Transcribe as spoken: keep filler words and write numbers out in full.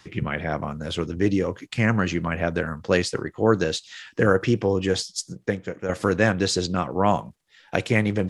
you might have on this, or the video cameras you might have there in place that record this, there are people who just think that for them, this is not wrong. I can't even